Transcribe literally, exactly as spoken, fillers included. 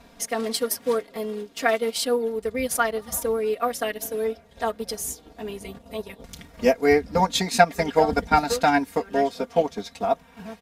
Just come and show support and try to show the real side of the story, our side of the story. That would be just amazing. Thank you. Yeah, we're launching something called the Palestine Football Supporters Club.